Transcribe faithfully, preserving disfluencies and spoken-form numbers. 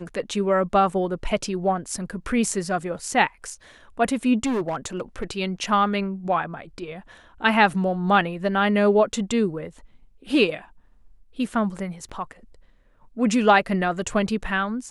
that you were above all the petty wants and caprices of your sex. But if you do want to look pretty and charming, why, my dear, I have more money than I know what to do with. Here." He fumbled in his pocket. "Would you like another twenty pounds?